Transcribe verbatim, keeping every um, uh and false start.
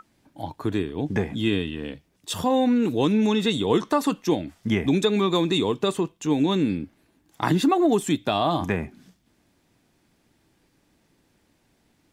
아, 그래요? 네. 예, 예. 처음 원문이 이제 열다섯 종, 예. 농작물 가운데 열다섯 종은 안심하고 먹을 수 있다. 네.